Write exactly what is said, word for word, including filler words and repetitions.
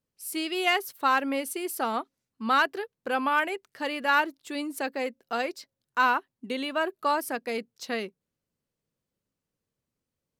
CVS pharmacy सँ मात्र प्रमाणित खरीदार चुनि सकैत अछि आ डिलीवर कऽ सकैत छै।